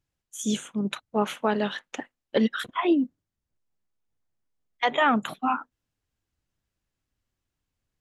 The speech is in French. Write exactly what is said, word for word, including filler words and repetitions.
S'ils font trois fois leur taille. Leur taille? Attends, trois.